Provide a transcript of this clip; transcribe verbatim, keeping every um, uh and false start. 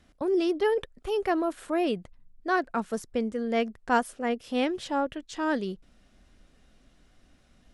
Only don't think I'm afraid. Not of a spindle-legged cuss like him, shouted Charlie.